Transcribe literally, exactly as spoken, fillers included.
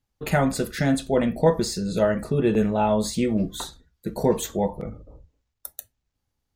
accounts of transporting corpses are included in Lao's Yiwus, the corpse walker.